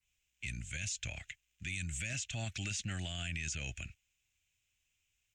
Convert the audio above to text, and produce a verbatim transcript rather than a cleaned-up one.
InvestTalk. The InvestTalk listener line is open.